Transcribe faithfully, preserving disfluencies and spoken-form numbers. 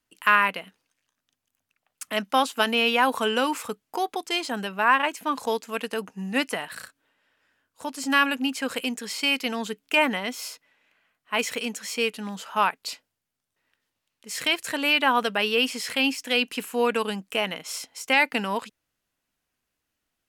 aarde. En pas wanneer jouw geloof gekoppeld is aan de waarheid van God, wordt het ook nuttig. God is namelijk niet zo geïnteresseerd in onze kennis, hij is geïnteresseerd in ons hart. De schriftgeleerden hadden bij Jezus geen streepje voor door hun kennis. Sterker nog,